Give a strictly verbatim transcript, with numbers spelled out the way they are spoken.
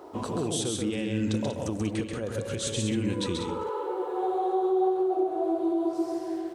Also the end of the weaker prayer for Christian unity.